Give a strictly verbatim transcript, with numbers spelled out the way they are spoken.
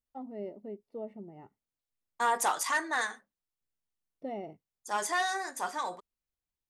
会会做什么呀？啊，早餐吗？对。早餐早餐我不